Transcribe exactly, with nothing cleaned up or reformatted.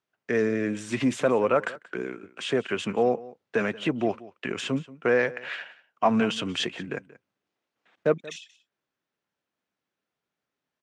Eee, zihinsel olarak, eee, şey yapıyorsun, o demek ki bu diyorsun ve anlıyorsun bir şekilde. Ya